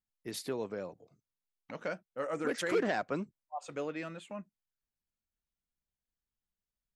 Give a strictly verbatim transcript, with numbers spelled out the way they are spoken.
is still available. Okay. Are, are there Which trade could happen. Possibility on this one?